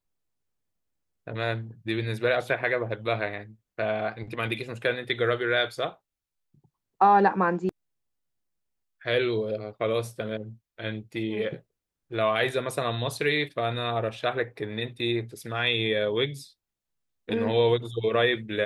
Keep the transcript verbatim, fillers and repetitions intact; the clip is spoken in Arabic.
تمام، دي بالنسبة لي أكتر حاجة بحبها يعني. فأنت ما عندكيش مشكلة إن أنت تجربي الراب صح؟ اه لا ما عندي. حلو خلاص تمام. أنت مم. لو عايزة مثلا مصري فأنا أرشح لك إن أنت تسمعي ويجز، إن مم. هو ويجز قريب